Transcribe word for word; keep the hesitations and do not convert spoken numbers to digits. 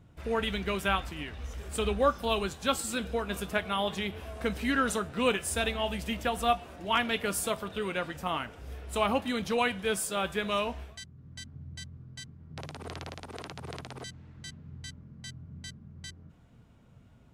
before it even goes out to you. So the workflow is just as important as the technology. Computers are good at setting all these details up. Why make us suffer through it every time? So I hope you enjoyed this uh, demo.